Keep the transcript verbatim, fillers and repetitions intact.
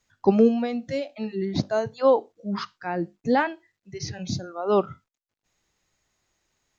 comúnmente en el Estadio Cuscatlán de San Salvador.